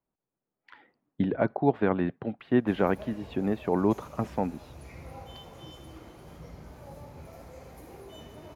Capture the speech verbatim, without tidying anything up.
Il accourt vers les pompiers déjà réquisitionnés sur l'autre incendie.